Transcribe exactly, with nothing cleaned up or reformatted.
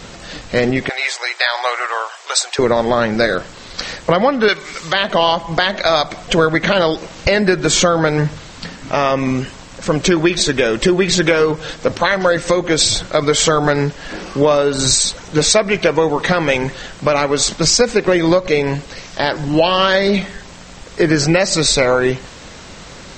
And you can easily download it or listen to it online there. But I wanted to back off, back up to where we kind of ended the sermon um, from two weeks ago. Two weeks ago, the primary focus of the sermon was the subject of overcoming, but I was specifically looking at why it is necessary